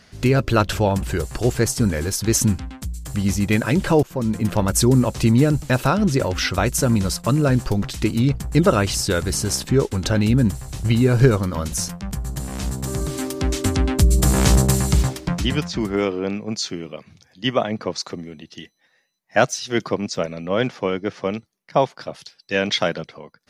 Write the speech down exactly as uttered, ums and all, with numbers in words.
der Plattform für professionelles Wissen. Wie Sie den Einkauf von Informationen optimieren, erfahren Sie auf schweizer Bindestrich online punkt de im Bereich Services für Unternehmen. Wir hören uns. Liebe Zuhörerinnen und Zuhörer, liebe Einkaufscommunity, herzlich willkommen zu einer neuen Folge von Kaufkraft, der Entscheider-Talk.